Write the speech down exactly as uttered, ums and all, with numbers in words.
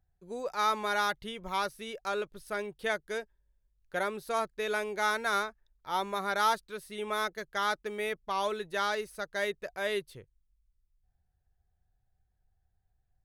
तेलुगु आ मराठी भाषी अल्पसङ्ख्यक क्रमशः तेलङ्गाना आ महाराष्ट्र सीमाक कातमे पाओल जाय सकैत अछि।